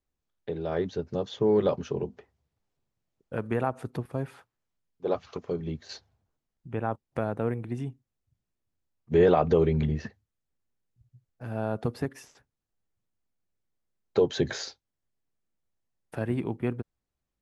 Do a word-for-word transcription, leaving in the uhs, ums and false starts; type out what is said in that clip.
اللعيب ذات نفسه لا مش أوروبي. آه، بيلعب في التوب فايف. بيلعب في التوب فايف ليجز. بيلعب دوري انجليزي. بيلعب دوري إنجليزي. آه، توب ستة. توب ستة. فريقه بيلبس